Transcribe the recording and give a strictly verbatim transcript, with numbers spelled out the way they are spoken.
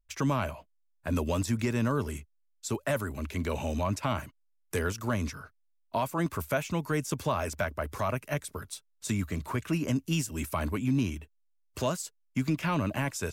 extra mile, and the ones who get in early so everyone can go home on time. There's Grainger, offering professional-grade supplies backed by product experts so you can quickly and easily find what you need. Plus, you can count on access